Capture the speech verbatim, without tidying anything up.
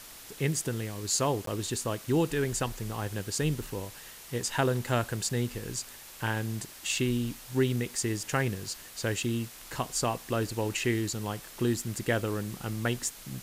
instantly I was sold. I was just like, you're doing something that I've never seen before. It's Helen Kirkham sneakers, and she remixes trainers. So she cuts up loads of old shoes and like glues them together and, and makes